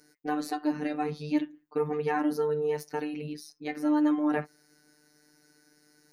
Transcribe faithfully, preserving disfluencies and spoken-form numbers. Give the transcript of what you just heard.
На високих гривах гір, кругом яру зеленіє старий ліс, як зелене море.